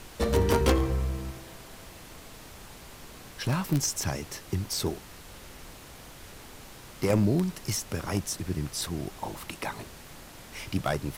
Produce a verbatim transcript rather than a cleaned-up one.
Schlafenszeit im Zoo. Der Mond ist bereits über dem Zoo aufgegangen. Die beiden